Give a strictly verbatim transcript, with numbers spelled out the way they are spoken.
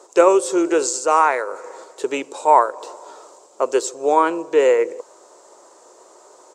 those who desire to be part of this one big